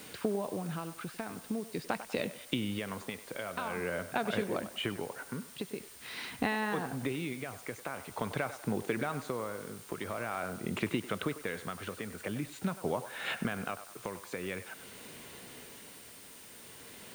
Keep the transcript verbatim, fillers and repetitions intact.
två komma fem procent mot just aktier. I genomsnitt över, ja, över tjugo år. tjugo år. Mm. Precis. Och det är ju ganska stark kontrast mot, för ibland så får du höra kritik från Twitter som man förstås inte ska lyssna på, men att folk säger